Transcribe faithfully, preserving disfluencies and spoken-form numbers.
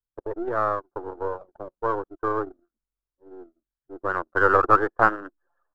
Sería un poco con, con juegos y todo, y, y, y bueno, pero los dos están